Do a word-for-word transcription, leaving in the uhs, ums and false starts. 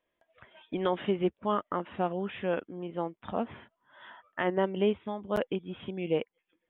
Il n'en faisait point un farouche misanthrope, un âme laide, sombre et dissimulée.